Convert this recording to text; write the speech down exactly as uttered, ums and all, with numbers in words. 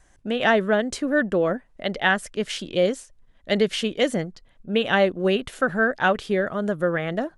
May I run to her door and ask if she is? And if she isn't, may I wait for her out here on the veranda?